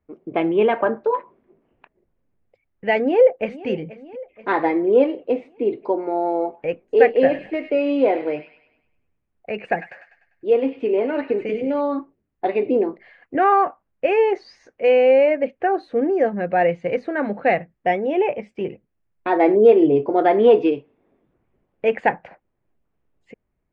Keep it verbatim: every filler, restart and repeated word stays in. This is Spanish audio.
Daniela, ¿cuánto? Daniel Stier. Ah, Daniel Stier, como Exactamente. E S T I R. Exacto. ¿Y él es chileno, Sí, sí. argentino? Argentino. No, es eh, de Estados Unidos, me parece. Es una mujer, Daniele Stier. Ah, Daniele, como Danielle. Exacto. Sí.